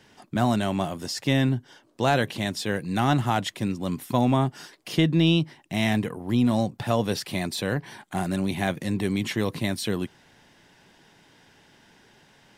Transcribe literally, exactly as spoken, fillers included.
melanoma of the skin, bladder cancer, non-Hodgkin's lymphoma, kidney and renal pelvis cancer. Uh, and then we have endometrial cancer.